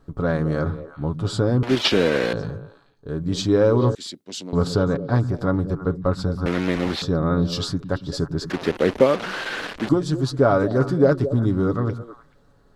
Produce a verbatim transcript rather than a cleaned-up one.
Premier, molto semplice, eh, dieci euro che si possono versare anche tramite PayPal senza nemmeno vi sia la necessità che siate iscritti a PayPal. Il codice fiscale e gli altri dati quindi vi verranno